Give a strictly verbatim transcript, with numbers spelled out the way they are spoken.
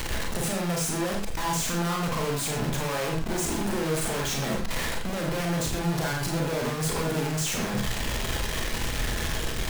The famous Lick Astronomical Observatory was equally fortunate, no damage being done to the buildings or the instrument.